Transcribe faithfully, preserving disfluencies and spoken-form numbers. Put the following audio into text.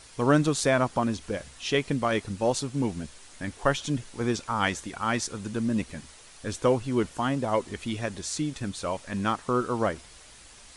Lorenzo sat up on his bed, shaken by a convulsive movement, and questioned with his eyes the eyes of the Dominican, as though he would find out if he had deceived himself and not heard aright.